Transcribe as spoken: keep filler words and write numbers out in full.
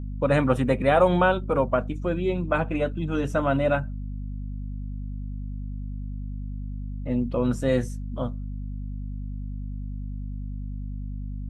Por ejemplo, si te criaron mal, pero para ti fue bien, vas a criar a tu hijo de esa manera. Entonces, no.